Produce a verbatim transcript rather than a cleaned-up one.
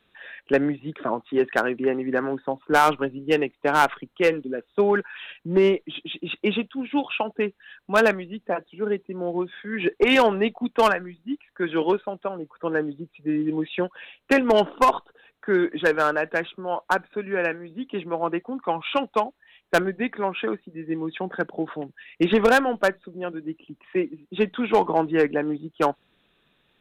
de la musique, enfin antillaise, caribéenne évidemment au sens large, brésilienne, et cetera, africaine, de la soul. Mais j- et j'ai toujours chanté. Moi, la musique, ça a toujours été mon refuge. Et en écoutant la musique, ce que je ressentais en écoutant de la musique, c'était des émotions tellement fortes que j'avais un attachement absolu à la musique et je me rendais compte qu'en chantant, ça me déclenchait aussi des émotions très profondes. Et j'ai vraiment pas de souvenir de déclic. C'est, j'ai toujours grandi avec la musique et en